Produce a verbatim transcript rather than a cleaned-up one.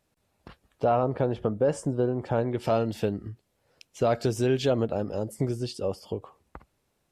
Daran kann ich beim besten Willen keinen Gefallen finden, sagte Silja mit einem ernsten Gesichtsausdruck.